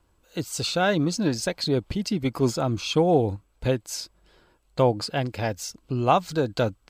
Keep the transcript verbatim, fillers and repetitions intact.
It's a shame, isn't it? It's actually a pity, because I'm sure pets, dogs and cats loved it, that